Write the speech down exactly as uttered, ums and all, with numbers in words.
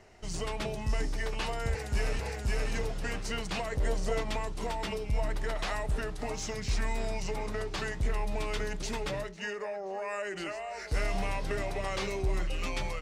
I'ma make it lame. Yeah, yeah, your bitches like us and my car look like an outfit. Put some shoes on that big count money too. I get alright. And my belt by Louis.